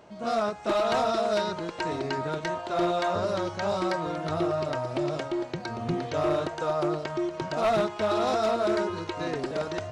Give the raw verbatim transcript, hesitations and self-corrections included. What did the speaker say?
दातार तेरा दिता खावना दाता दातार तेरा